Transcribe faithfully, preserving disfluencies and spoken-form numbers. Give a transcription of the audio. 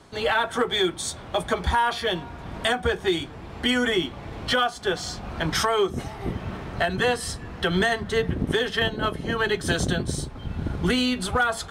The attributes of compassion, empathy, beauty, justice, and truth. And this demented vision of human existence leads Raskolnikov